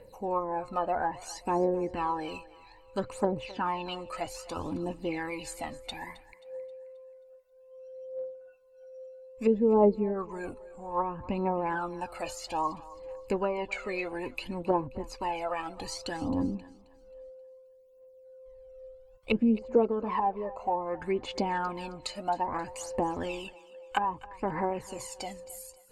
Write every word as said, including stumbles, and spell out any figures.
core of Mother Earth's fiery belly, look for a shining crystal in the very center. Visualize your root wrapping around the crystal, the way a tree root can wrap its way around a stone. If you struggle to have your cord reach down into Mother Earth's belly, ask for her assistance.